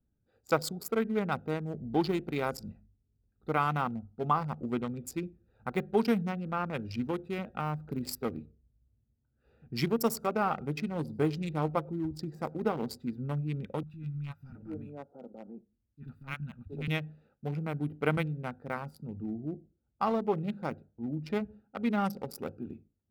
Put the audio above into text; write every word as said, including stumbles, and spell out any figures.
sa sústreďuje na tému Božej priazne, ktorá nám pomáha uvedomiť si, aké požehnanie máme v živote a v Kristovi. Život sa skladá väčšinou z bežných a opakujúcich sa udalostí s mnohými odtienmi a farbami. Tieto farbné odtiene môžeme buď premeniť na krásnu dúhu, alebo nechať lúče, aby nás oslepili.